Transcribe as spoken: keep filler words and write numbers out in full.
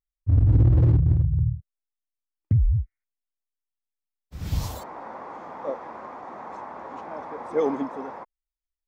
Filming for the